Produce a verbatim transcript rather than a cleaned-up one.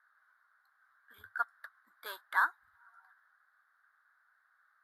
look up data,